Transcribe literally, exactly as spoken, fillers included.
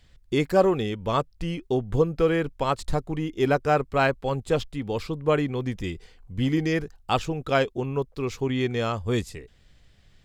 এ কারণে বাঁধটি অভ্যন্তরের পাঁচঠাকুরি এলাকার প্রায় পঞ্চাশটি বসতবাড়ি নদীতে বিলীনের আশঙ্কায় অন্যত্র সরিয়ে নেয়া হয়েছে